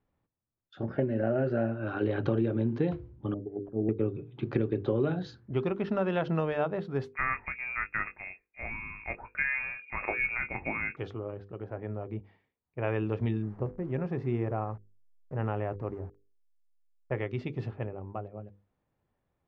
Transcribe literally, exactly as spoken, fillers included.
¿Son generadas a- aleatoriamente? Bueno, yo creo que, yo creo que todas. Yo creo que es una de las novedades de este... que es lo, es lo que está haciendo aquí, que era del dos mil doce. Yo no sé si era, eran aleatorias. O sea que aquí sí que se generan, vale, vale.